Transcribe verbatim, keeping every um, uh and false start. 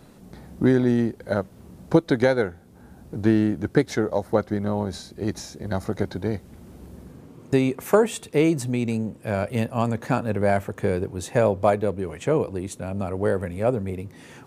really uh, put together the, the picture of what we know as AIDS in Africa today. The first AIDS meeting uh, in, on the continent of Africa that was held by W H O, at least, and I'm not aware of any other meeting,